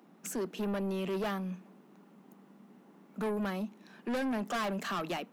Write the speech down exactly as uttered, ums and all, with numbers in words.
สื่อพิมพ์วันนี้หรือยังรู้ไหมเรื่องนั้นกลายเป็นข่าวใหญ่